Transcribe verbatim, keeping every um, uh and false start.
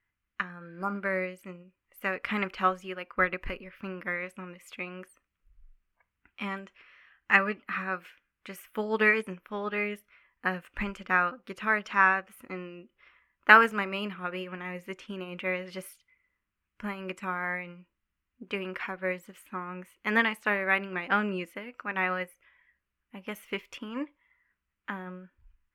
um, numbers, and so it kind of tells you like where to put your fingers on the strings. And I would have just folders and folders of printed out guitar tabs, and that was my main hobby when I was a teenager, is just playing guitar and doing covers of songs. And then I started writing my own music when I was, I guess, fifteen. Um,